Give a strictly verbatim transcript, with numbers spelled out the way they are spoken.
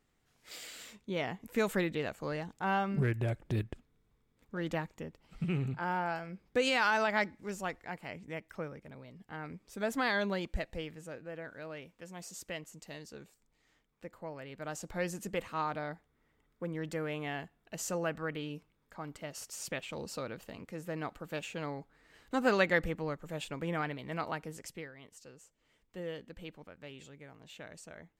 Yeah, feel free to do that, Fulia. Um, redacted. Redacted. um, but yeah, I like. I was like, okay, they're clearly going to win. Um, so that's my only pet peeve is that they don't really. There's no suspense in terms of the quality, but I suppose it's a bit harder when you're doing a, a celebrity contest special sort of thing because they're not professional. Not that Lego people are professional, but you know what I mean. They're not like as experienced as the the people that they usually get on the show. So